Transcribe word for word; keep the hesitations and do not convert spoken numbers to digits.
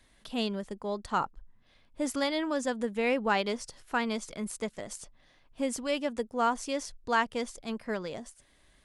cane with a gold top. His linen was of the very whitest, finest, and stiffest, his wig of the glossiest, blackest, and curliest.